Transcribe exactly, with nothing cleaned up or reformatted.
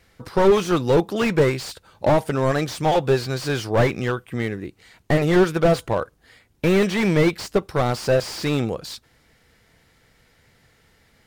Pros are locally based, often running small businesses right in your community. And here's the best part. Angie makes the process seamless.